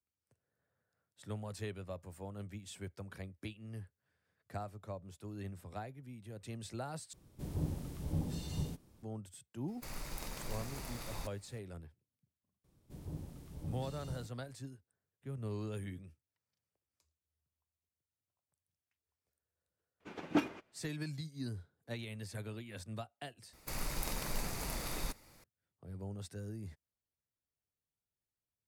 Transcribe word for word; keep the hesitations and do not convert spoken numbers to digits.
Slumretæppet var på fornem vis svøbt omkring benene. Kaffekoppen stod inden for rækkevidde, og James Last vågnede du strømme ud af højtalerne. Morderen havde som altid gjort noget ud af hyggen. Selve liget af Jane Zachariasen var alt. Og jeg vågner stadig